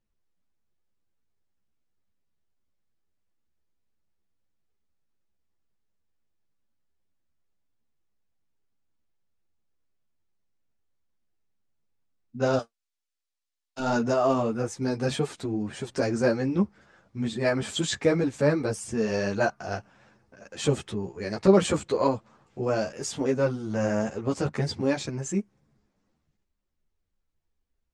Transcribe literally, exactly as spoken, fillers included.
ده آه ده اه ده سمع ده شفته شفت اجزاء منه. مش يعني مش شفتوش كامل فاهم، بس آه لا آه شفته يعني يعتبر شفته اه. واسمه ايه ده ال- البطل كان اسمه ايه عشان نسي؟